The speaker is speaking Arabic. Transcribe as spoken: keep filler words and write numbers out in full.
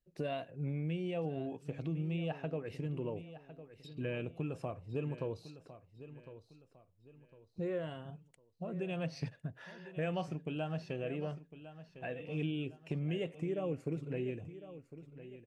مية وفي حدود مية حاجة وعشرين دولار ل- لكل فرد، ده المتوسط. هي هو الدنيا ماشية. هي مصر كلها ماشية غريبة، الكمية كتيرة والفلوس قليلة.